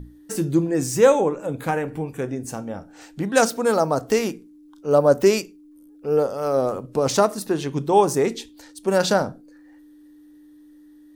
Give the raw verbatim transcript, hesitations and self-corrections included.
Este Dumnezeul în care îmi pun credința mea. Biblia spune la Matei, la Matei la, uh, șaptesprezece cu douăzeci, spune așa: